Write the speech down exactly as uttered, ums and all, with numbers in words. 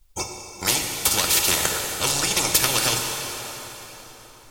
Meet PlushCare, a leading telehealth